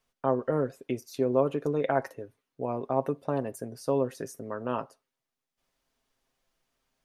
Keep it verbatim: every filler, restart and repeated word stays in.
Our Earth is geologically active, while other planets in the solar system are not.